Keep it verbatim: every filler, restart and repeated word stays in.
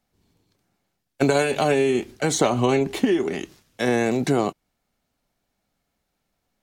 And I, I, I saw her in Kiwi, and uh,